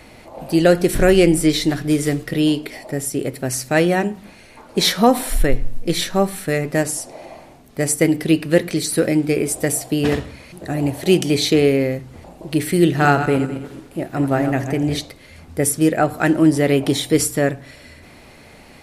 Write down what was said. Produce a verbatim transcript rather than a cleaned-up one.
Die Leute freuen sich nach diesem Krieg, dass sie etwas feiern. Ich hoffe, ich hoffe, dass, dass der Krieg wirklich zu Ende ist, dass wir ein friedliches Gefühl haben ja, am Weihnachten, nicht, dass wir auch an unsere Geschwister